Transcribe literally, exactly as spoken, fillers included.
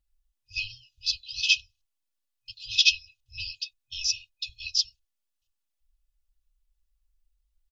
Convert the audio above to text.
There was a question. A question not easy to answer.